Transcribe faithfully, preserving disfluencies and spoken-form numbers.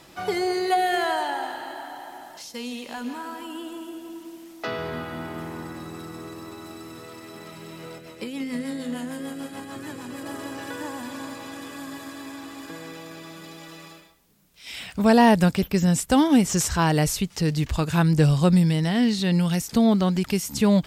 لا شيء معي إلا Voilà, dans quelques instants, et ce sera la suite du programme de Remue Ménage, nous restons dans des questions